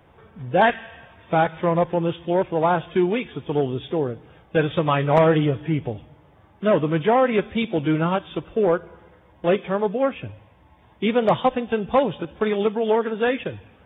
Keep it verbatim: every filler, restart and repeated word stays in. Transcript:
That fact thrown up on this floor for the last two weeks, it's a little distorted, that it's a minority of people. No, the majority of people do not support late-term abortion. Even the Huffington Post, it's a pretty liberal organization,